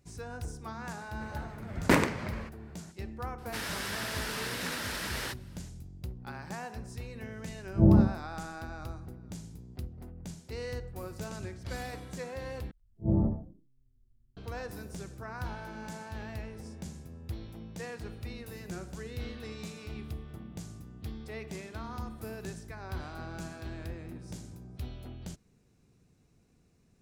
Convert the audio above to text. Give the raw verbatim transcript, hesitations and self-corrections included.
It's a smile. It brought back some memories. I hadn't seen her in a while. It was unexpected. Pleasant surprise. There's a feeling of relief, taking off the disguise.